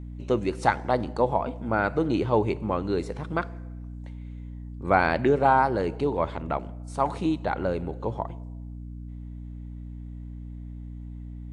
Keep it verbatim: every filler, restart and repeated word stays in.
tôi viết sẵn ra những câu hỏi mà tôi nghĩ hầu hết mọi người sẽ thắc mắc và đưa ra lời kêu gọi hành động sau khi trả lời một câu hỏi.